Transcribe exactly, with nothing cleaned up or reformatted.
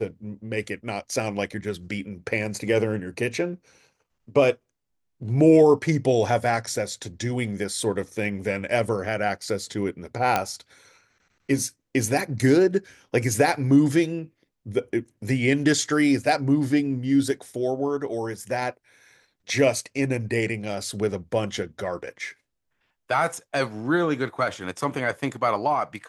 to make it not sound like you're just beating pans together in your kitchen. But more people have access to doing this sort of thing than ever had access to it in the past. Is is that good? Like, is that moving the the industry? Is that moving music forward, or is that just inundating us with a bunch of garbage? That's a really good question. It's something I think about a lot because